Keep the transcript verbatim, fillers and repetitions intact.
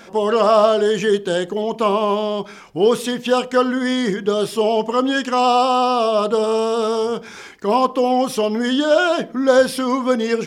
Pour aller, j'étais content, aussi fier que lui de son premier grade. Quand on s'ennuyait, les souvenirs